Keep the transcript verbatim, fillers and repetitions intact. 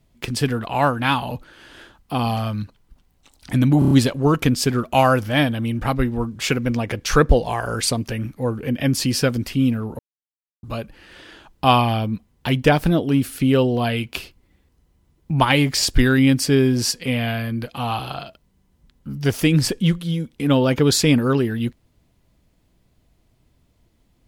considered R now. Um, and the movies that were considered R then, I mean, probably were, should have been like a triple R or something, or an N C seventeen or, but, um, I definitely feel like my experiences and, uh, the things that you, you, you know, like I was saying earlier, you